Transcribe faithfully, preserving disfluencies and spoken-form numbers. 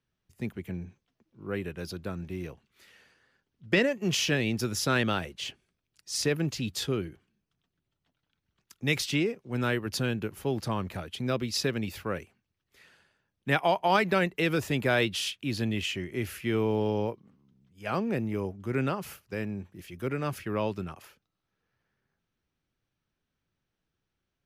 I think we can read it as a done deal. Bennett and Sheens are the same age, seventy-two. Next year, when they return to full-time coaching, they'll be seventy-three. Now, I don't ever think age is an issue. If you're young and you're good enough, then if you're good enough, you're old enough.